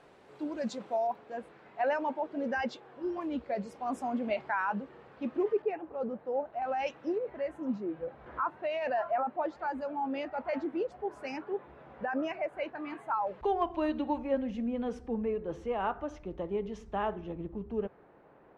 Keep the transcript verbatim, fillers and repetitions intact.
abertura de portas, ela é uma oportunidade única de expansão de mercado, que para o pequeno produtor ela é imprescindível. A feira ela pode trazer um aumento até de vinte por cento da minha receita mensal. Com o apoio do governo de Minas por meio da SEAPA, Secretaria de Estado de Agricultura,